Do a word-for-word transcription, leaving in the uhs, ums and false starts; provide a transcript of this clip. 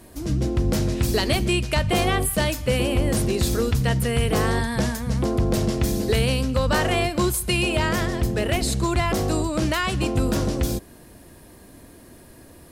Lanetik atera zaitez disfrutatzera, lehengo barre guztiak berreskuratu nahi ditu.